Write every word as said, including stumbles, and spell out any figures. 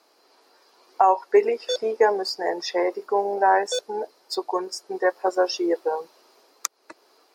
Auch Billigflieger müssen Entschädigungen leisten zugunsten der Passagiere.